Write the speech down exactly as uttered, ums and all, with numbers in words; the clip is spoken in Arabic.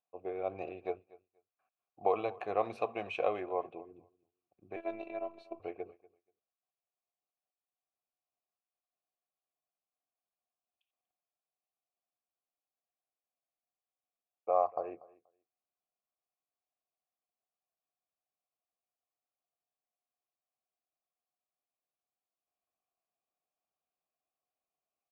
طب بيغني ايه كده؟ بقول لك رامي صبري مش قوي برضو. بيغني ايه رامي صبري كده؟ ده حقيقي.